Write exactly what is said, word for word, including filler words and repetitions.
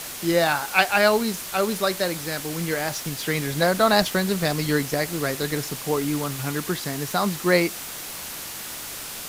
Yeah, I, I always I always like that example when you're asking strangers. Now, don't ask friends and family. You're exactly right. They're going to support you one hundred percent. It sounds great.